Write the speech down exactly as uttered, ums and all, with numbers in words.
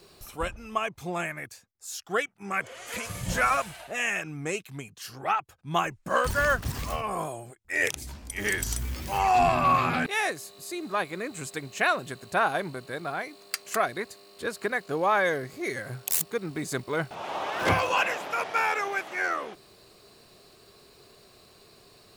Threaten my planet, scrape my paint job, and make me drop my burger? Oh, it is on! Yes, seemed like an interesting challenge at the time, but then I tried it. Just connect the wire here. Couldn't be simpler. Oh, what is the matter with you?